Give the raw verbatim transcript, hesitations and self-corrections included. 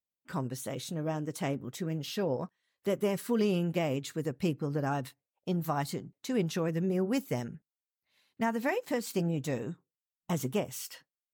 conversation around the table to ensure that they're fully engaged with the people that I've invited to enjoy the meal with them. Now, the very first thing you do as a guest